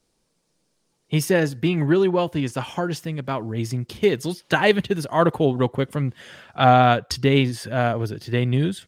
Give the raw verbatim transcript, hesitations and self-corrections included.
He says, being really wealthy is the hardest thing about raising kids. Let's dive into this article real quick from uh, today's, uh, was it Today News?